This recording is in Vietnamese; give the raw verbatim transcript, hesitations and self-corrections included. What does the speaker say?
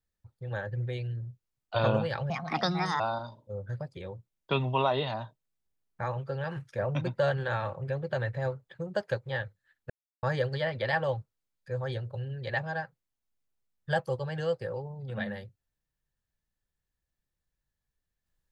nhưng mà sinh viên không đúng Ờ. với ổng thì ổng lại cưng á hả? À, ừ, hơi khó chịu. cưng vô lây á hả? Không, ông cưng lắm, kiểu ông biết tên là ông kiểu ông biết tên này theo hướng tích cực nha, hỏi gì ông cũng giải, giải đáp luôn, kiểu hỏi gì ông cũng giải đáp hết á. Lớp tôi có mấy đứa kiểu như vậy Ừ. này.